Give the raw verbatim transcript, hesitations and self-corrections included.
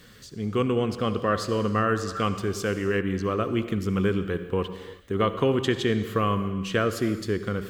I mean, Gundogan's gone to Barcelona, Mars has gone to Saudi Arabia as well. That weakens them a little bit, but they've got Kovacic in from Chelsea to kind of